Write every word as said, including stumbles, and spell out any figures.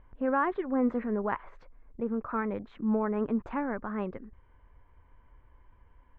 He arrived at Windsor from the west, leaving carnage, mourning, and terror behind him.